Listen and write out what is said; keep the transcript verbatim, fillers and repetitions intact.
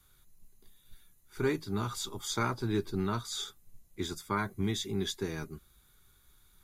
Freedtenachts of saterdeitenachts is it faak mis yn de stêden.